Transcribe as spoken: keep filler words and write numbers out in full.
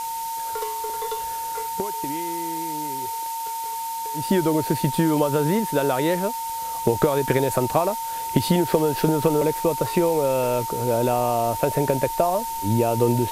Ici donc, se situe Mazazil, c'est dans l'Ariège, au cœur des Pyrénées centrales. Ici nous sommes sur une zone de l'exploitation, euh, elle a cent cinquante hectares. Il y a donc de